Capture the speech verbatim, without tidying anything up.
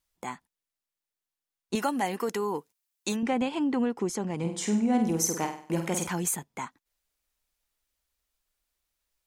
있다. 이것 말고도 인간의 행동을 구성하는 중요한 요소가 몇 가지 더 있었다.